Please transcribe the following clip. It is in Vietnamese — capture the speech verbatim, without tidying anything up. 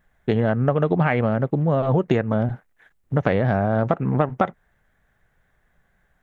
kiểu như là nó nó cũng hay mà nó cũng ờ, hút tiền mà nó phải hả vắt vắt vắt